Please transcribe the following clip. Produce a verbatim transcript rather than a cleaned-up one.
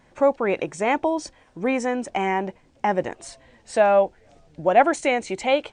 appropriate examples, reasons, and evidence. So whatever stance you take,